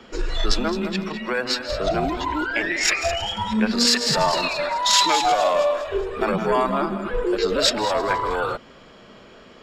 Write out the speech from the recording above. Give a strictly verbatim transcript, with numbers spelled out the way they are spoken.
There's no need to progress, there's no need to do anything. Let us sit down, smoke our marijuana, let us listen to our record.